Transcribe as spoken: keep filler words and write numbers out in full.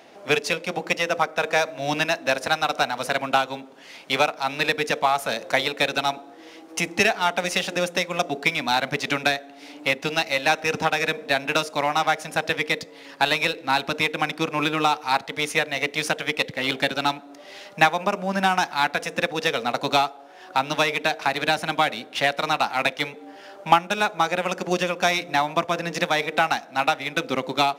Virtual Q book ചെയ്ത ഭക്തർക്ക് മൂന്നിന് ദർശനം നടത്താൻ അവസരമുണ്ടാകും. ഇവർ അന്ന് ലഭിച്ച പാസ് കയ്യിൽ കരുതണം. ചിത്തിര ആട്ടവിശേഷ ദിവസത്തേക്കുള്ള ബുക്കിംഗും ആരംഭിച്ചിട്ടുണ്ട്. എത്തുന്ന എല്ലാ തീർത്ഥാടകരും രണ്ട് ഡോസ് കൊറോണ വാക്സിൻ സർട്ടിഫിക്കറ്റ് അല്ലെങ്കിൽ നാൽപ്പത്തിയെട്ട് മണിക്കൂറിനുള്ളിലുള്ള R T P C R negative certificate കയ്യിൽ കരുതണം. നവംബർ മൂന്നിനാണ് ആട്ടച്ചിത്തിര പൂജകൾ നടക്കുക. അന്ന് വൈകിട്ട് ഹരിവരാസനം പാടി ക്ഷേത്രനട അടയ്ക്കും. മണ്ഡല മകരവിളക്ക് പൂജകൾക്കായി നവംബർ പതിനഞ്ചിന് വൈകിട്ടാണ് നട വീണ്ടും തുറക്കുക.